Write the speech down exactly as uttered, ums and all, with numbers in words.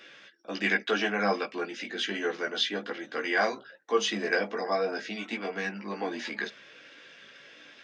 El director general de Planificació i Ordenació Territorial considera aprovada definitivament la modificació.